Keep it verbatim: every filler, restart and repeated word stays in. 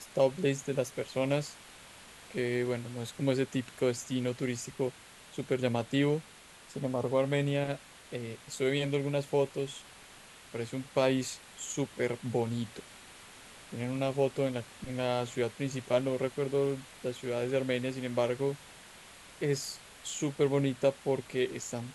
top list de las personas, que bueno, no es como ese típico destino turístico súper llamativo. Sin embargo, Armenia, eh, estoy viendo algunas fotos, parece un país súper bonito. Tienen una foto en la, en la ciudad principal, no recuerdo las ciudades de Armenia, sin embargo, es súper bonita porque están